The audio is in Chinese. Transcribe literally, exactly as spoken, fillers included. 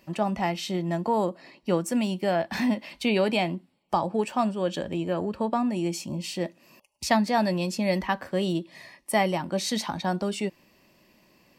状态是能够有这么一个就有点保护创作者的一个乌托邦的一个形式。像这样的年轻人，他可以在两个市场上都去